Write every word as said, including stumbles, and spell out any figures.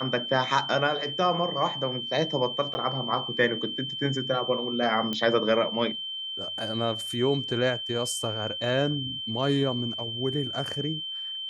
عندك فيها حق، انا لعبتها مره واحده ومن ساعتها بطلت العبها معاكم تاني. كنت انت تنزل تلعب وانا اقول لا يا عم مش عايز اتغرق ميه. لا، انا في يوم طلعت يا اسطى غرقان ميه من اولي لاخري،